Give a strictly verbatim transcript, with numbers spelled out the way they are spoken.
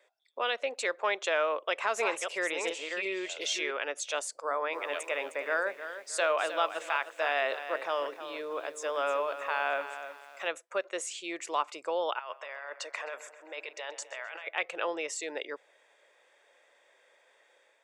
Well, and I think to your point, Joe, like housing insecurity is a huge issue, and it's just growing and it's getting bigger. So I love the fact that, Raquel, you at Zillow have kind of put this huge lofty goal out there to kind of make a dent there. And I, I can only assume that you're